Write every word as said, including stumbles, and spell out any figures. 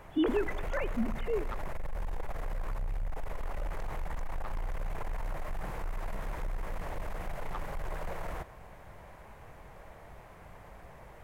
He looks frightened too.